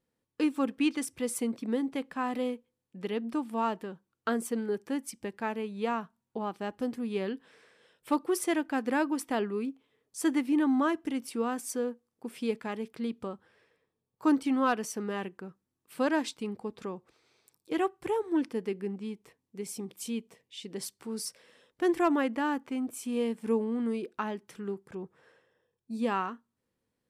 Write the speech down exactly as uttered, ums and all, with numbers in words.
îi vorbi despre sentimente care, drept dovadă a însemnătății pe care ea o avea pentru el, făcuseră ca dragostea lui să devină mai prețioasă cu fiecare clipă. Continuară să meargă, fără a ști încotro. Erau prea multe de gândit, de simțit și de spus pentru a mai da atenție vreo unui alt lucru. Ea